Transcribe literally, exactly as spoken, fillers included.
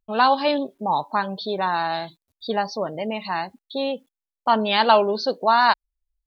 เล่าให้หมอฟังทีละทีละส่วนได้ไหมคะที่ตอนเนี้ยเรารู้สึกว่า